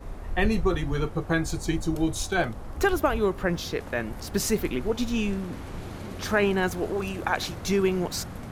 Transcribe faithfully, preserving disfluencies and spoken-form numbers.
Anybody with a propensity towards STEM. Tell us about your apprenticeship then, specifically. What did you train as? What were you actually doing? What's